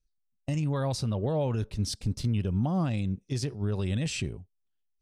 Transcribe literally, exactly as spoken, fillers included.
anywhere else in the world it can continue to mine, is it really an issue?